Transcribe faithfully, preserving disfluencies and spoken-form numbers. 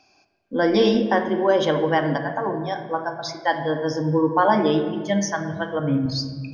La llei atribueix al Govern de Catalunya la capacitat de desenvolupar la llei mitjançant reglaments.